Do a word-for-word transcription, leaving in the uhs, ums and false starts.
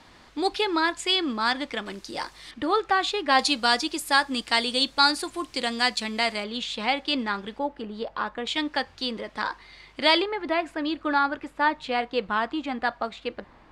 मुख्य मार्ग से मार्गक्रमण किया। ढोल ताशे गाजी बाजी के साथ निकाली गई पाँच सौ फुट तिरंगा झंडा रैली शहर के नागरिकों के लिए आकर्षण का केंद्र था। रैली में विधायक समीर कुणावर के साथ शहर के भारतीय जनता पक्ष के